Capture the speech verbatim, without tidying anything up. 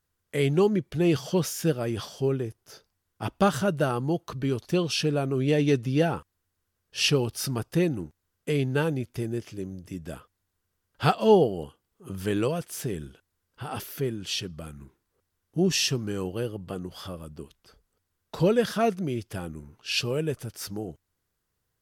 אינו מפני חוסר היכולת. הפחד העמוק ביותר שלנו היא הידיעה שעוצמתנו אינה ניתנת למדידה. האור ולא הצל, האפל שבנו, הוא שמעורר בנו חרדות. כל אחד מאיתנו שואל את עצמו,